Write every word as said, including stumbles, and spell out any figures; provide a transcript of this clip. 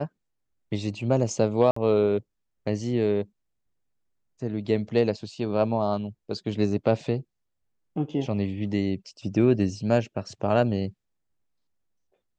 mais j'ai du mal à savoir, heu, vas-y, heu, tu sais, le gameplay, l'associer vraiment à un nom parce que je les ai pas faits. OK. J'en ai vu des petites vidéos, des images par-ci par-là, mais